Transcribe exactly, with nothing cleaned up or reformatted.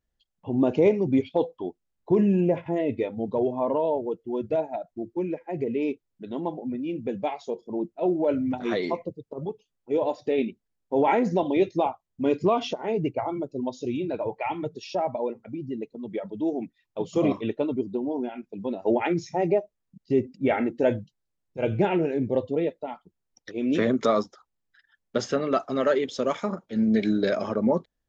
هم كانوا بيحطوا كل حاجه مجوهرات وذهب وكل حاجه، ليه؟ لان هم مؤمنين بالبعث والخلود. اول ما حقيقي. هيتحط في التابوت هيقف تاني. هو عايز لما يطلع ما يطلعش عادي كعامه المصريين او كعامه الشعب او العبيد اللي كانوا بيعبدوهم، او سوري اه اللي كانوا بيخدموهم يعني في البناء. هو عايز حاجه ت- يعني ترج... ترجع له الامبراطوريه بتاعته. فاهمني؟ فهمت قصدك. بس انا لا، انا رايي بصراحه ان الاهرامات